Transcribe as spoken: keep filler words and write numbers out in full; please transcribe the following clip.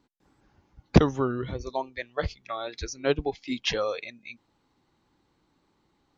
Karoo has long been recognized as a notable feature in English.